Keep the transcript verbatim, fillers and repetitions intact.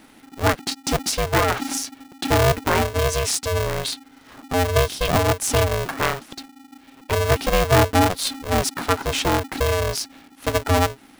worked tipsy rafts towed by lazy steamers or leaky old sailing craft, and rickety rowboats raised cockle-shell canoes for the gold